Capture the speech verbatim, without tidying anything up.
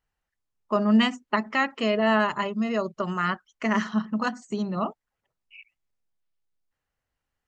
con una estaca que era ahí medio automática, algo así, ¿no?